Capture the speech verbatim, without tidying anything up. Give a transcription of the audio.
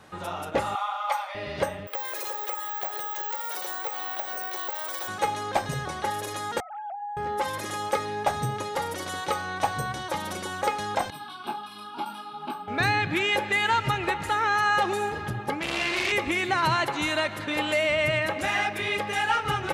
मैं भी तेरा मंगता हूँ, मेरी भी लाज रख ले।